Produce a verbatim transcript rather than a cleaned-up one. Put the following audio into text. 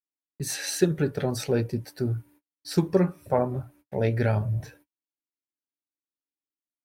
is simply translated to "Super Fun Playground".